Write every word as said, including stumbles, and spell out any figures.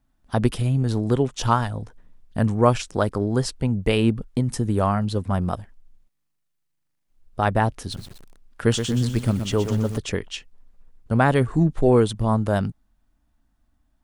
I became as a little child and rushed like a lisping babe into the arms of my mother. By baptism, Christians become children of the Church, no matter who pours upon them.